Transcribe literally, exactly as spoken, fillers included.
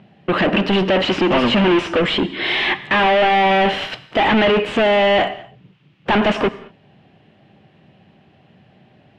protože to je přesně to, z čeho neskouší. Ale v té Americe tam ta zkouška